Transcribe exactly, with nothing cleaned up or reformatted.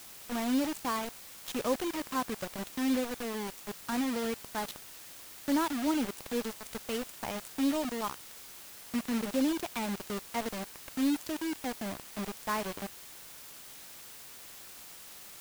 Laying it aside, she opened her copybook and turned over the leaves with unalloyed pleasure, for not one of its pages was defaced by a single blot, and from beginning to end it gave evidence of painstaking carefulness and decided